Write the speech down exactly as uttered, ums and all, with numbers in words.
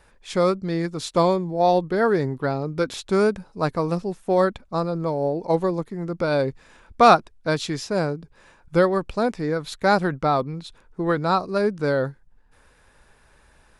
showed me the stone-walled burying ground that stood like a little fort on a knoll overlooking the bay. But, as she said, there were plenty of scattered Bowdens who were not laid there.